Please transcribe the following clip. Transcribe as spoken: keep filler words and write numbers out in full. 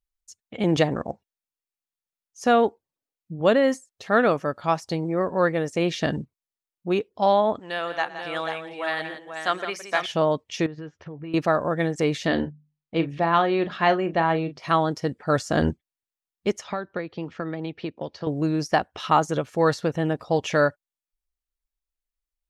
in general. So, what is turnover costing your organization? We all know that feeling when somebody special chooses to leave our organization, a valued, highly valued, talented person. It's heartbreaking for many people to lose that positive force within the culture.